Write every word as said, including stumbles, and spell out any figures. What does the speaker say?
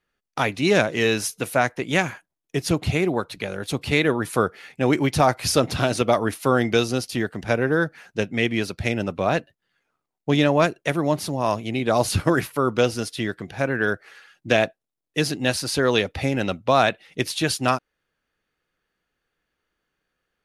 idea is the fact that, yeah, it's okay to work together. It's okay to refer. You know, we, we talk sometimes about referring business to your competitor that maybe is a pain in the butt. Well, you know what? Every once in a while, you need to also refer business to your competitor that isn't necessarily a pain in the butt. It's just not